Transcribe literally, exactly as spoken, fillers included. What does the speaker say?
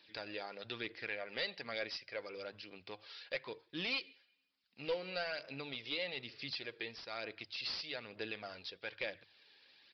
italiano, dove realmente magari si crea valore aggiunto, ecco, lì non, non mi viene difficile pensare che ci siano delle mance, perché